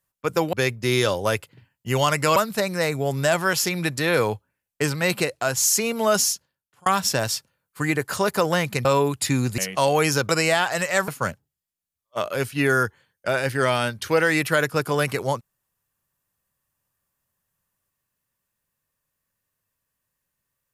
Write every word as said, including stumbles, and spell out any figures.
but the big deal, like you want to go. One thing they will never seem to do is make it a seamless process for you to click a link and go to the. It's always a but the app and every different. Uh, if you're uh, if you're on Twitter, you try to click a link, it won't.